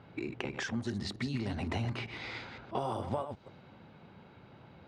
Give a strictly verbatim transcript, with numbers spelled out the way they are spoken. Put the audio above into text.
Ik kijk soms in de spiegel en ik denk... Oh, wat...